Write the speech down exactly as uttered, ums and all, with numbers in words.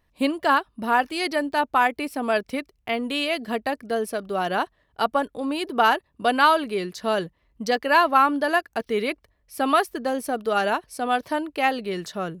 हिनका भारतीय जनता पार्टी समर्थित एन.डी.ए. घटक दलसब द्वारा अपन उम्मीदवार बनाओल गेल छल जकरा वामदलक अतिरिक्त समस्त दलसब द्वारा समर्थन कयल गेल छल।